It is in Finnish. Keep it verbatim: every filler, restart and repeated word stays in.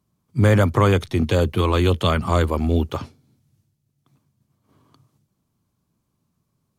meidän projektin täytyy olla jotain aivan muuta.